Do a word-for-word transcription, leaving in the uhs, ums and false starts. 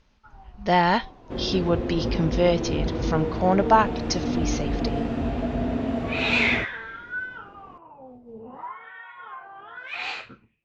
There, he would be converted from cornerback to free safety.